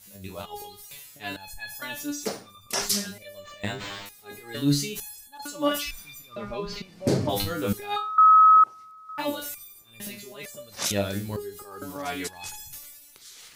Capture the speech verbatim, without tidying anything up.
a new album. And uh, Pat Francis, one of the hosts, Van Halen fan. Uh, Gary Lucy, not so much. He's the other host. He's more of an alternative guy. Palette. And I think you like some of the uh, more of your garden variety rock.